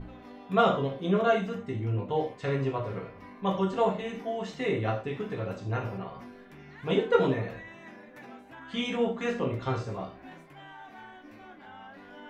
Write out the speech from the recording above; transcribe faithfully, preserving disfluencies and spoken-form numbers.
まあこのイノライズっていうのとチャレンジバトル、まあこちらを並行してやっていくって形になるのかな。まあ言ってもね、ヒーロークエストに関しては